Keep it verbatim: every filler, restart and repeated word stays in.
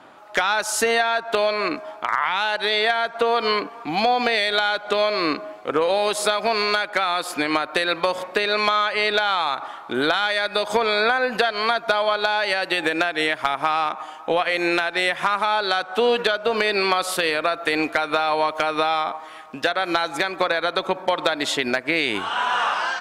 কাসিয়াতুন আরিয়াতুন মুমিলাতুন রুসাহুন্না কাসনিমাতিল বুখতিল মাইলা লা ইয়াদখুলনাল জান্নাতা ওয়া লা ইয়াজিদনা রিহাহা ওয়া ইন্না রিহাহা লাতুজাদু মিন মাসিরাতিন কাযা ওয়া কাযা। যারা নাচ গান করে এরা তো খুব পর্দানিশীন নাকি?